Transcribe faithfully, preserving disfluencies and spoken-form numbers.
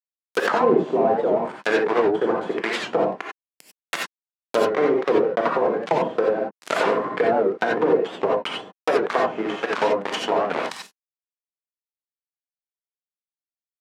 The time slides on and it will automatically stop. So when you put it back on, it was there, and it will go, and when it stops, then it can't use the following slider.